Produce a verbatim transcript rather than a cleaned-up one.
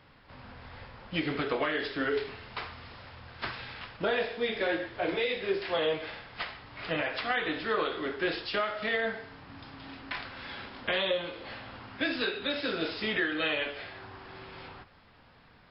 You can put the wires through it. Last week I, I made this lamp and I tried to drill it with this chuck here. And this is, this is a cedar lamp.